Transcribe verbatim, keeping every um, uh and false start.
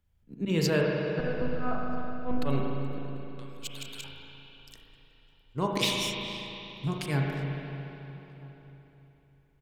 Niin se on Nokia. Nokia